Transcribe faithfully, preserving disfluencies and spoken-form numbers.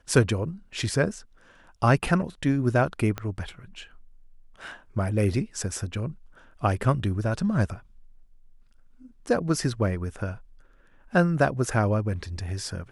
"Sir John," she says, "I cannot do without Gabriel Betteredge." "My lady," says Sir John, "I can't do without him either." That was his way with her, and that was how I went into his service.